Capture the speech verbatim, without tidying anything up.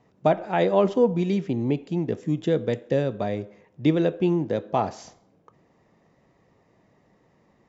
But I also believe in making the future better by developing the past.